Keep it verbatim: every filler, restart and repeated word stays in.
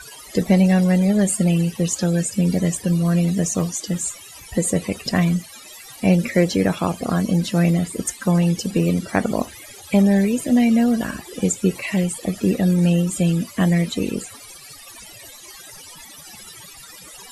depending on when you're listening. If you're still listening to this the morning of the solstice Pacific time, I encourage you to hop on and join us. It's going to be incredible. And the reason I know that is because of the amazing energies